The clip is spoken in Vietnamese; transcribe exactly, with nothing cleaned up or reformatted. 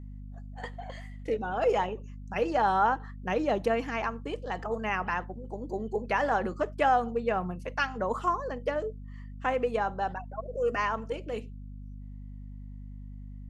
Thì bởi vậy nãy giờ nãy giờ chơi hai âm tiết là câu nào bà cũng cũng cũng cũng trả lời được hết trơn, bây giờ mình phải tăng độ khó lên chứ. Hay bây giờ bà bà đố tôi ba âm tiết đi.